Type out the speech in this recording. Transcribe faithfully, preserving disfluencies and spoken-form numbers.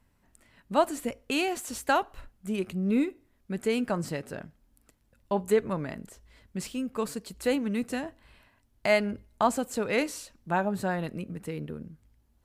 Wat is de eerste stap die ik nu meteen kan zetten? Op dit moment. Misschien kost het je twee minuten. En als dat zo is, waarom zou je het niet meteen doen?